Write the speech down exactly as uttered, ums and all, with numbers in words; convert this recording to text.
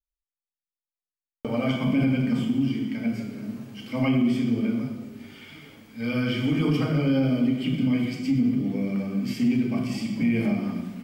Voilà, je m'appelle Ahmed Kassou, j'ai quarante-sept ans. Je travaille au lycée d'Orel. Euh, j'ai voulu rejoindre l'équipe de Marie-Christine pour euh, essayer de participer à